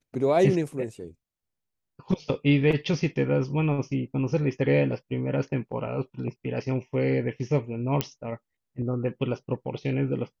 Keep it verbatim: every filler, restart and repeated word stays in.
pero hay una Es, eh, influencia ahí. justo, y de hecho si te das, bueno, si conoces la historia de las primeras temporadas, pues la inspiración fue de Fist of the North Star, en donde pues las proporciones de los